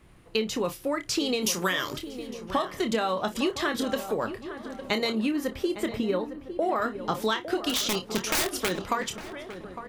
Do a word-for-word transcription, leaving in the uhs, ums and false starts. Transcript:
into a fourteen inch round. Poke the dough a few times with a fork, and then use a pizza peel or a flat cookie sheet to transfer the parchment.